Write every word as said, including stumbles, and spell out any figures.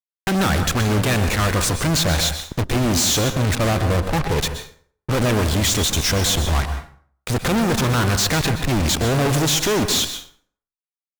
At night, when he again carried off the princess, the peas certainly fell out of her pocket, but they were useless to trace her by, for the cunning little man had scattered peas all over the streets.